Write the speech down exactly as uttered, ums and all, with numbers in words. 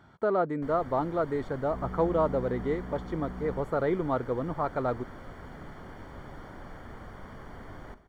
ಅಗರ್ತಲಾದಿಂದ ಬಾಂಗ್ಲಾದೇಶದ ಅಖೌರಾದವರೆಗೆ ಪಶ್ಚಿಮಕ್ಕೆ ಹೊಸ ರೈಲು ಮಾರ್ಗವನ್ನು ಹಾಕಲಾಗುತ್ತಿದೆ.